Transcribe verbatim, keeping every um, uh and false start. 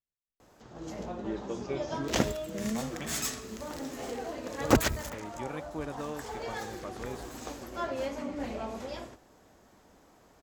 Y entonces, eh, yo recuerdo que cuando me pasó eso,